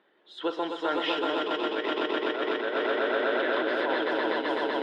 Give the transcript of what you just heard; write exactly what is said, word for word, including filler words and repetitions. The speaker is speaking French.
soixante-cinq chemin